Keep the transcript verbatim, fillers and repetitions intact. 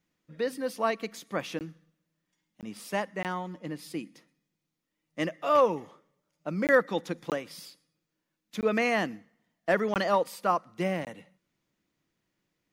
businesslike expression, and he sat down in a seat. And oh, a miracle took place. To a man, everyone else stopped dead.